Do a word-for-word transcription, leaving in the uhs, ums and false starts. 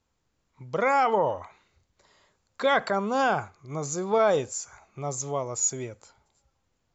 Браво! Как она называется? Назвала Свет.